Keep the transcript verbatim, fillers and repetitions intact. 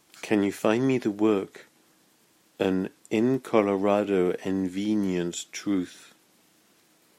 Can you find me the work An In Colorado Environment Truth?